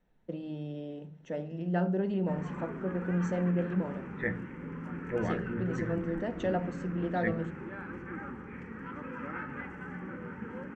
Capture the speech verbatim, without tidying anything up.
Cioè il- l'albero di limone si fa proprio con i semi del limone. Sì, è Sì, uguale. quindi secondo te c'è la possibilità Sì. come